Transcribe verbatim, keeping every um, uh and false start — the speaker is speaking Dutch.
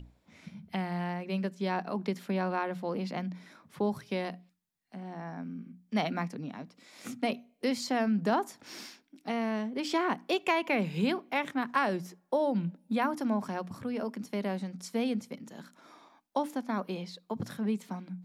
Uh, ik denk dat ja, ook dit voor jou waardevol is. En volg je... Um, nee, maakt ook niet uit. Nee, dus um, dat. Uh, dus ja, ik kijk er heel erg naar uit om jou te mogen helpen groeien ook in tweeduizend tweeëntwintig. Of dat nou is op het gebied van